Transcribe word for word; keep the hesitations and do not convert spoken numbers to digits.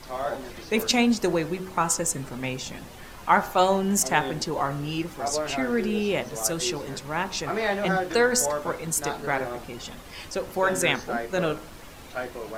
They've changed the way we process information. Our phones tap into our need for security and social interaction and thirst for instant gratification. So, for example, the note